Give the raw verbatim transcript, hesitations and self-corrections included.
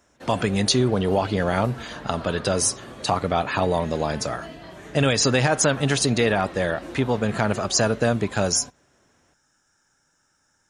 bumping into when you're walking around, um, but it does talk about how long the lines are. Anyway, so they had some interesting data out there. People have been kind of upset at them because